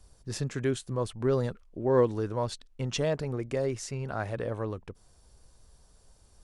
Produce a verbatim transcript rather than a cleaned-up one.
This introduced the most brilliant, worldly, the most enchantingly gay scene I had ever looked upon.